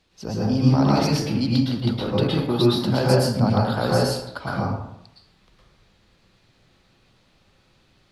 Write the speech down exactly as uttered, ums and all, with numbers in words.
Sein ehemaliges Gebiet liegt heute größtenteils im Landkreis K.